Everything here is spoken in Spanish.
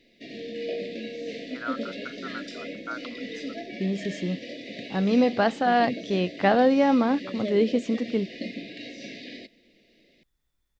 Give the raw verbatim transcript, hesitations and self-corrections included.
y las otras personas con las que estaba conviviendo. Sí, sí, sí. A mí me pasa que cada día más, como te dije, siento que el